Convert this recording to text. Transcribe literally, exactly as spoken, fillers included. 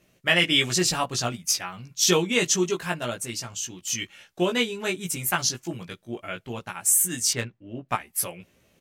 Melody， 我是十号捕手李强。九月初就看到了这项数据，国内因为疫情丧失父母的孤儿多达四千五百宗。